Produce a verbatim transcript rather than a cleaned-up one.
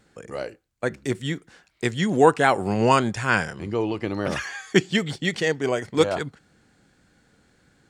Right. Like if you if you work out one time and go look in the mirror, you you can't be like look yeah. at